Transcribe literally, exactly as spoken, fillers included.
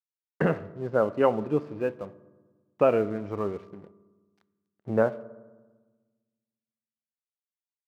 Не знаю, вот я умудрился взять там старый Range Rover себе. Да.